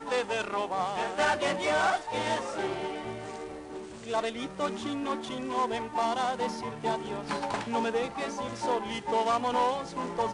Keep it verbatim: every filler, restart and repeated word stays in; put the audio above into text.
de robar. ¿Verdad de Dios que sí? Clavelito chino, chino, ven para decirte adiós. No me dejes ir solito, vámonos juntos.